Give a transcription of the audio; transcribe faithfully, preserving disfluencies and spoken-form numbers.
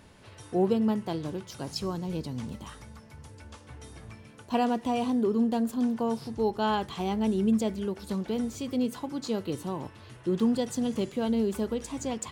오백만 달러를 추가 지원할 예정입니다. 파라마타의 한 노동당 선거 후보가 다양한 이민자들로 구성된 시드니 서부 지역에서 노동자층을 대표하는 의석을 차지할